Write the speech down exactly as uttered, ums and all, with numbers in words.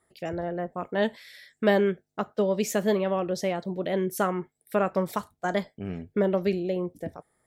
vänner eller partner. Men att då vissa tidningar valde att säga att hon bodde ensam för att de fattade. Mm. Men de ville inte fatta.